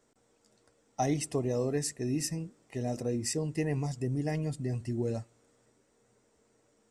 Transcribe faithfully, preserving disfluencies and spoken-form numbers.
Hay historiadores que dicen que la tradición tiene más de mil años de antigüedad.